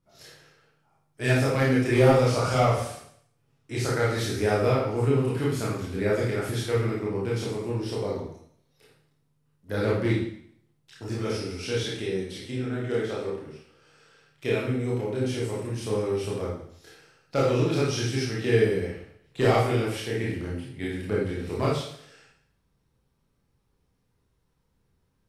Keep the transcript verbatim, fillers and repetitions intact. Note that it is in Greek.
Εάν θα πάει με τριάδα στα χαφ ή θα κρατήσει διάδα, εγώ βλέπω το πιο πιθανό την τριάδα και να αφήσει κάποιον Νεκροποντέ της Αφροκόλου στον πάγκο. Δηλαδή να μπει δίπλα στους Ζουσέσε και Τσικίνιο να είναι και ο Αλεξανδρόπουλος. Και να μείνει ο Ποντένση ο Φαρτούλης στον στο πάγκο. Τα το δούμε, θα το συζητήσουμε και, και αύριο, αλλά φυσικά και την Πέμπτη, γιατί την Πέμπτη είναι το μάτς.